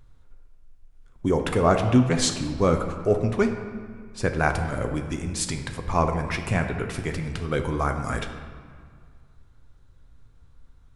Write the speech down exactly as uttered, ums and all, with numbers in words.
"We ought to go out and do rescue work, oughtn't we?" said Latimer, with the instinct of a parliamentary candidate for getting into the local limelight.